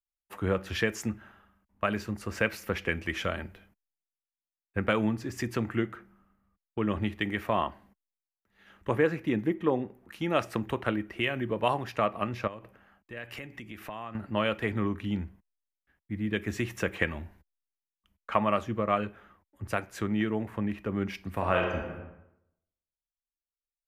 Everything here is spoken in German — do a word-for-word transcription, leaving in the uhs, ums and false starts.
aufgehört zu schätzen, weil es uns so selbstverständlich scheint. Denn bei uns ist sie zum Glück wohl noch nicht in Gefahr. Doch wer sich die Entwicklung Chinas zum totalitären Überwachungsstaat anschaut, der erkennt die Gefahren neuer Technologien, wie die der Gesichtserkennung, Kameras überall und Sanktionierung von nicht erwünschtem Verhalten.